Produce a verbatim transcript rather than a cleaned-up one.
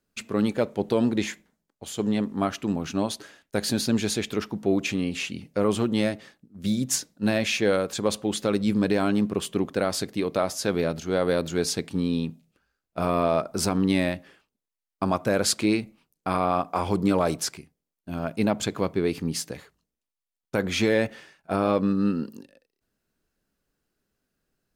pronikat potom, když osobně máš tu možnost, tak si myslím, že jsi trošku poučenější. Rozhodně víc než třeba spousta lidí v mediálním prostoru, která se k té otázce vyjadřuje a vyjadřuje se k ní uh, za mě amatérsky a, a hodně laicky. Uh, I na překvapivých místech. Takže um,